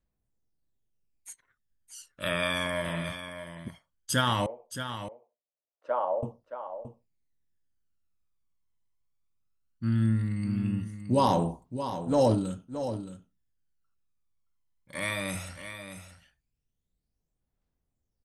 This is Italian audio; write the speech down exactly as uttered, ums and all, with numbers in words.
Eh, ciao, ciao. Ciao, ciao. Mm, Mm, wow, wow, lol, lol. Eh, Eh,